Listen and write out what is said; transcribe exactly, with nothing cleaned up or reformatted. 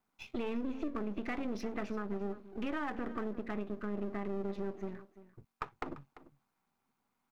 Lehenbizi politikaren isiltasuna dugu, gero dator politikarekiko herritarren deslotzea.